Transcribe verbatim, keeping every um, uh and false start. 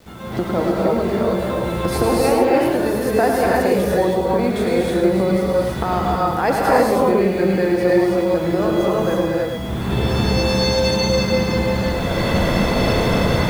Только so then the study actually was appreciated because uh, I strongly believe that there is a world that learns from them.